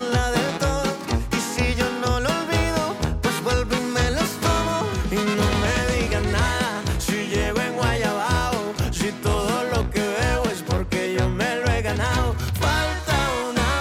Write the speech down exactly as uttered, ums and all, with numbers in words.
La de todo, y si yo no lo olvido, pues vuelvo y me los tomo. Y no me digan nada si llego en Guayabao, si todo lo que veo es porque yo me lo he ganado.